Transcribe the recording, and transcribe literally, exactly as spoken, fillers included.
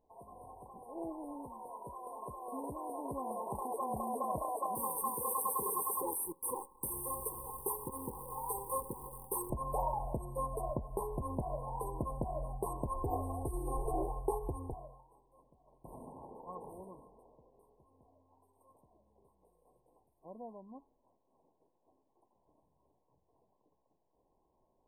Nerede adamlar?